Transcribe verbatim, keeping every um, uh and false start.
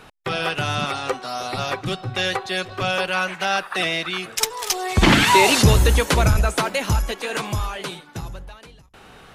ਪਰਾਂਦਾ ਗੁੱਤ ਚ ਪਰਾਂਦਾ ਤੇਰੀ ਤੇਰੀ ਗੁੱਤ ਚ ਪਰਾਂਦਾ ਸਾਡੇ ਹੱਥ ਚ ਰਮਾਲ ਨੀ